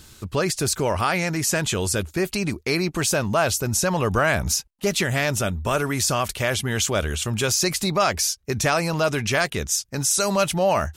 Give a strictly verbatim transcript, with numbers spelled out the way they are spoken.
the place to score high-end essentials at fifty to eighty percent less than similar brands. Get your hands on buttery soft cashmere sweaters from just sixty bucks, Italian leather jackets, and so much more.